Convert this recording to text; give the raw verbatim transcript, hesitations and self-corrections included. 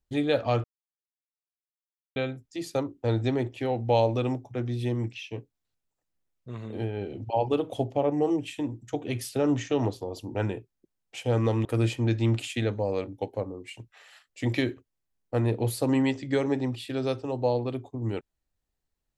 Biriyle ilerlettiysem yani demek ki o bağlarımı kurabileceğim bir kişi. Hı hı. Ee, bağları koparmam için çok ekstrem bir şey olması lazım. Hani şey anlamda arkadaşım dediğim kişiyle bağlarımı koparmam için. Çünkü hani o samimiyeti görmediğim kişiyle zaten o bağları kurmuyorum.